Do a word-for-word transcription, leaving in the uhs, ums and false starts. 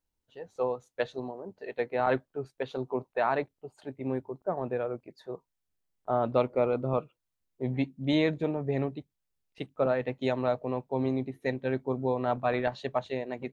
So special moment, এটাকে আরেকটু special করতে, আরেকটু স্মৃতিময় করতে আমাদের আরো কিছু আহ, দরকার। ধর বি- বিয়ের জন্য ভেন্যু ঠিক ঠিক করা, এটা কি আমরা কোনো কমিউনিটি সেন্টারে করব, না বাড়ির আশেপাশে, নাকি